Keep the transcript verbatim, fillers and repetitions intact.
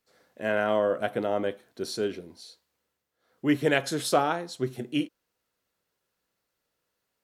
and our economic decisions. We can exercise, we can eat